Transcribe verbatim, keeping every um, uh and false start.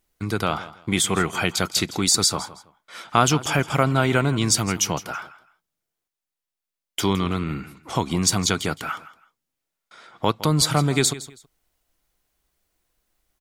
데다 미소를 활짝 짓고 있어서 아주 팔팔한 나이라는 인상을 주었다. 두 눈은 퍽 인상적이었다. 어떤 사람에게서